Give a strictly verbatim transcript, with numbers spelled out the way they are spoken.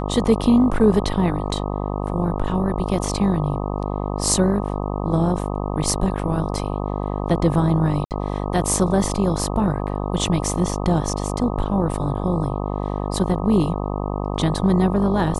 Should the king prove a tyrant, for power begets tyranny, serve, love, respect royalty, that divine right, that celestial spark which makes this dust still powerful and holy, so that we, gentlemen nevertheless,